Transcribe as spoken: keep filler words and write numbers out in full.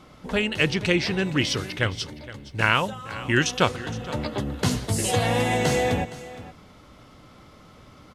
Champaign Education and Research Council. Now, here's Tucker.